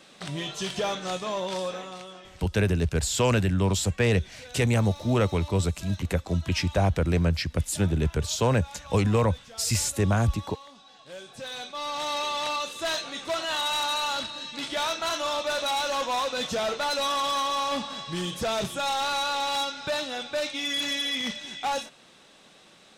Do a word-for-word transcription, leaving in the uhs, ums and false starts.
Potere delle persone, del loro sapere, chiamiamo cura qualcosa che implica complicità per l'emancipazione delle persone o il loro sistematico